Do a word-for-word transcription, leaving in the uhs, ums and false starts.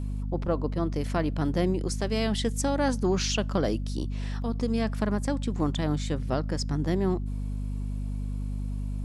U progu piątej fali pandemii ustawiają się coraz dłuższe kolejki. O tym, jak farmaceuci włączają się w walkę z pandemią,